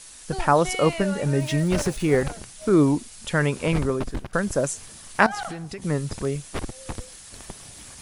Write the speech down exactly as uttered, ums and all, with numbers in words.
The palace opened and the genius appeared, who, turning angrily to the princess, asked indignantly,